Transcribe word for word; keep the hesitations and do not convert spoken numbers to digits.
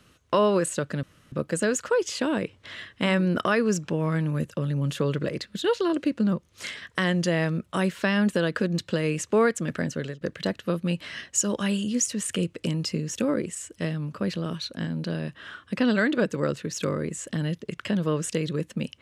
always stuck in a book because I was quite shy. Um, I was born with only one shoulder blade, which not a lot of people know. And um, I found that I couldn't play sports. My parents were a little bit protective of me. So I used to escape into stories um, quite a lot. And uh, I kind of learned about the world through stories. And it, it kind of always stayed with me.